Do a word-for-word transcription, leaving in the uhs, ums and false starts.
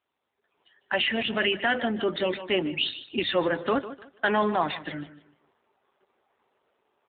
Això és veritat en tots els temps i, sobretot, en el nostre.